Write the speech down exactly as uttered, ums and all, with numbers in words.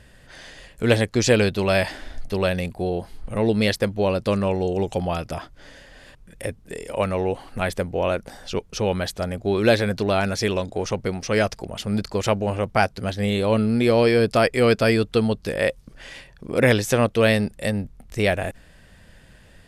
Yleensä kysely tulee, tulee niin kuin, on ollut miesten puolet, on ollut ulkomailta, et on ollut naisten puolet Su- Suomesta. Niin kuin yleensä ne tulee aina silloin, kun sopimus on jatkumassa. Nyt kun sopimus on päättymässä, niin on jo joitain, joitain juttuja, mutta rehellisesti sanottu en, en tiedä.